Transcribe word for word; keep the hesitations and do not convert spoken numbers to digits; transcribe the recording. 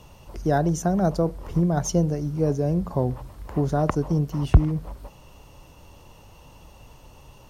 亚利桑那州皮马县的一个人口普查指定地区。